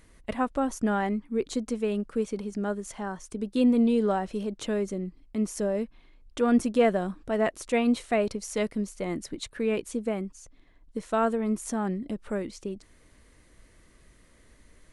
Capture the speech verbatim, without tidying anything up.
At half past nine, Richard Devine quitted his mother's house to begin the new life he had chosen, and so, drawn together by that strange fate of circumstance which creates events, the father and son approached each